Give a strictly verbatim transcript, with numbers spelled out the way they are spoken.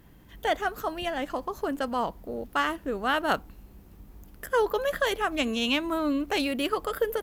แต่ถ้าเขามีอะไรเขาก็ควรจะบอกกูป่ะหรือว่าแบบเขาก็ไม่เคยทำอย่างนี้ไงมึงแต่อยู่ดีเขาก็ขึ้นส